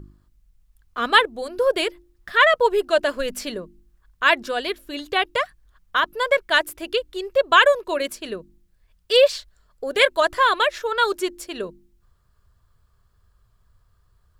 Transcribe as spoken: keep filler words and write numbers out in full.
আমার বন্ধুদের খারাপ অভিজ্ঞতা হয়েছিল আর জলের ফিল্টারটা আপনাদের কাছ থেকে কিনতে বারণ করেছিল। ইস, ওদের কথা আমার শোনা উচিত ছিল।